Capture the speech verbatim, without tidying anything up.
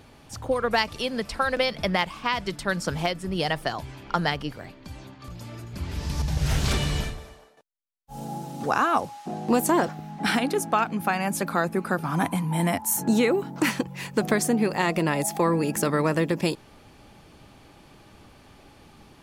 quarterback in the tournament, and that had to turn some heads in the N F L. I'm Maggie Gray. Wow. What's up? I just bought and financed a car through Carvana in minutes. You? The person who agonized four weeks over whether to pay